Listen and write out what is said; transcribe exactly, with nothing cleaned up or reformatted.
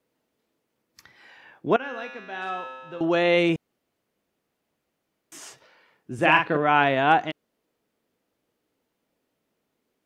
What I like about the way Zechariah and